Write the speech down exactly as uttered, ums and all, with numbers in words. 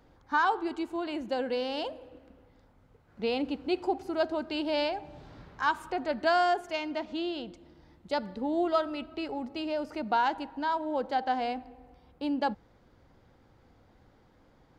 How beautiful is the rain, rain कितनी खूबसूरत होती है। After the dust and the heat, जब धूल और मिट्टी उड़ती है उसके बाद कितना वो हो जाता है। In the